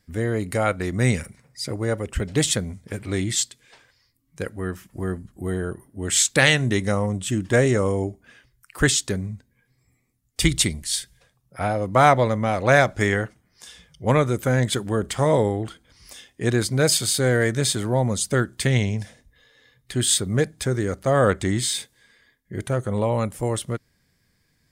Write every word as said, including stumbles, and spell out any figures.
very godly men. So we have a tradition, at least, that we're we're we're we're standing on Judeo-Christian teachings. I have a Bible in my lap here. One of the things that we're told, it is necessary, this is Romans thirteen, to submit to the authorities. You're talking law enforcement.